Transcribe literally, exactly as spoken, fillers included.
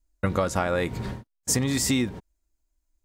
Don't go as high, like as soon as you see